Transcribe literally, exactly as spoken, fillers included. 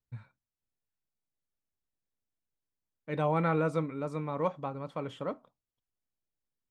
ايه ده؟ هو انا لازم لازم اروح بعد ما ادفع الاشتراك؟